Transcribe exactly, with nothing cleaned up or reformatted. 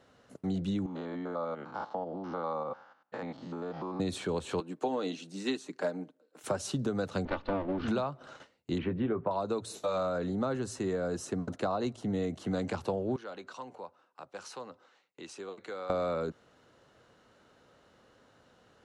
Namibie où il y a eu euh, le fond rouge euh, qui devait donner sur, sur Dupont, et je disais, c'est quand même facile de mettre un carton rouge là. Et j'ai dit, le paradoxe à euh, l'image, c'est, euh, c'est Matt Carley qui met, qui met un carton rouge à l'écran, quoi, à personne. Et c'est vrai que... Euh,